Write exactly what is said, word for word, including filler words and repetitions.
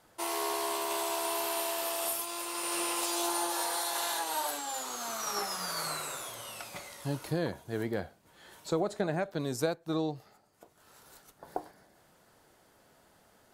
Okay, there we go. So what's going to happen is that little